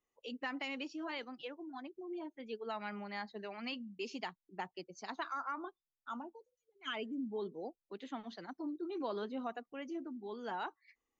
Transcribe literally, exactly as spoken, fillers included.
Exam টাইমে বেশি হয়, এবং এরকম অনেক মুভি আছে যেগুলো আমার মনে আসলে অনেক বেশি দাগ দাগ কেটেছে। আচ্ছা, আ- আমার আমার কথা আমি আরেকদিন বলবো, ওইটা সমস্যা না। তুমি তুমি বলো যে হঠাৎ করে যেহেতু বললা